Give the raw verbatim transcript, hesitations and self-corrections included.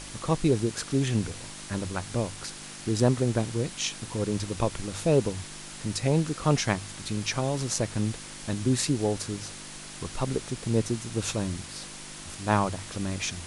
a copy of the Exclusion Bill and a black box, resembling that which, according to the popular fable, contained the contract between Charles the Second and Lucy Walters, were publicly committed to the flames with loud acclamation.